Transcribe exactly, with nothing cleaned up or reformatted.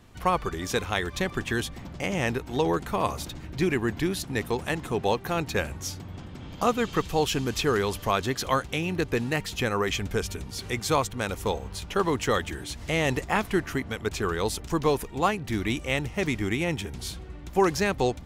properties at higher temperatures and lower cost due to reduced nickel and cobalt contents. Other propulsion materials projects are aimed at the next generation pistons, exhaust manifolds, turbochargers, and after-treatment materials for both light-duty and heavy-duty engines. For example,